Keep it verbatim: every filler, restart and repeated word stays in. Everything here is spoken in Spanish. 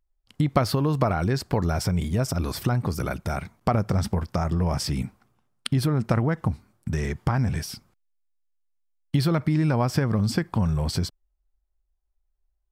Y pasó los varales por las anillas a los flancos del altar, para transportarlo así. Hizo el altar hueco, de paneles. Hizo la pila y la base de bronce con los